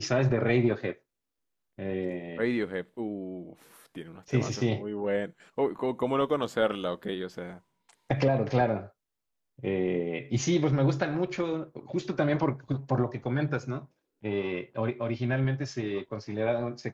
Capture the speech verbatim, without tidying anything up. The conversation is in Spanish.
¿sabes? De Radiohead. Eh... Radiohead, uff, tiene unos Sí, sí, temazos sí. muy buenos. Oh, ¿cómo, cómo no conocerla? Ok, o sea, Ah, claro, claro. Eh, y sí, pues me gustan mucho, justo también por, por lo que comentas, ¿no? Eh, ori- originalmente se consideraron, se